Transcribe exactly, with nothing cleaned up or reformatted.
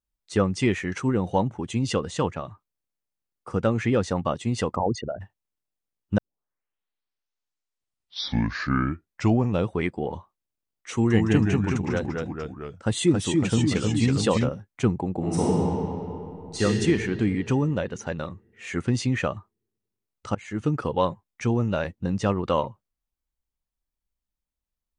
蒋介石出任黄埔军校的校长，可当时要想把军校搞起来，那此时周恩来回国，出任政治部主任，他迅速撑起了军校的政工工作。蒋介石对于周恩来的才能十分欣赏，他十分渴望周恩来能加入到